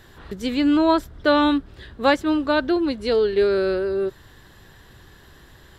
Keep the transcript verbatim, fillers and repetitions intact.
В девяносто восьмом году мы делали